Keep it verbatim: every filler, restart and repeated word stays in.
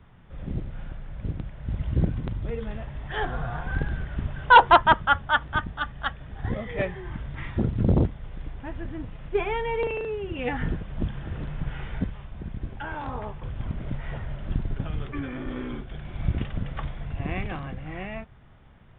Wait a minute. Okay. This is insanity! Oh. Hang on, hang on.